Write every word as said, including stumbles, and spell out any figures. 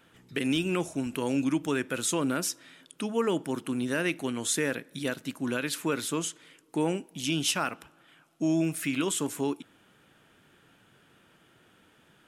Benigno, junto a un grupo de personas, tuvo la oportunidad de conocer y articular esfuerzos con Gene Sharp, un filósofo